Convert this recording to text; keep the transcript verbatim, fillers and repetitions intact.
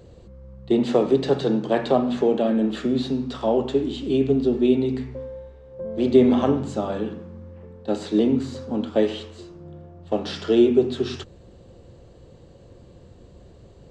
Den verwitterten Brettern vor deinen Füßen traute ich ebenso wenig wie dem Handseil, das links und rechts von Strebe zu Strebe